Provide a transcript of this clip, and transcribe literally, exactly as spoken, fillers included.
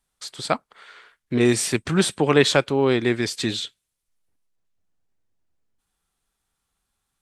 c'est tout ça. Mais c'est plus pour les châteaux et les vestiges.